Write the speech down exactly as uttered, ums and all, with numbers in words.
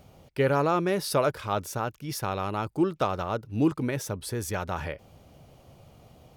کیرالہ میں سڑک حادثات کی سالانہ کل تعداد ملک میں سب سے زیادہ ہے۔